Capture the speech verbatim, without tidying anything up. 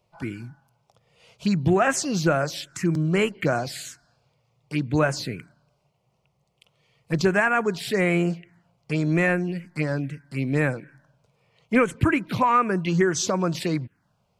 He blesses us to make us a blessing. And to that I would say, amen and amen. You know, it's pretty common to hear someone say,